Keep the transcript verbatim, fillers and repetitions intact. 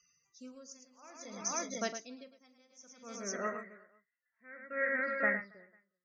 He was an ardent, ardent but independent supporter of Herbert Spencer.